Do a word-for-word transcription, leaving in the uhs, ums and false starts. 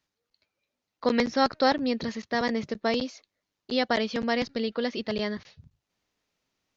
Comenzó a actuar mientras estaba en este país, y apareció en varias películas italianas.